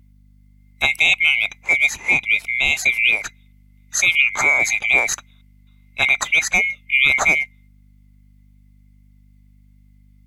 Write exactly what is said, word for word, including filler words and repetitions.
A deadline that is met with massive risk, several cars at least, and it's risky, it's